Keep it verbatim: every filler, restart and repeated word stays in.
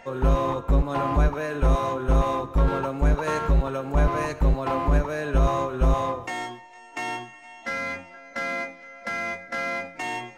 Lo, como lo mueve, lo, lo, como lo mueve, como lo mueve, como lo mueve, lo, lo.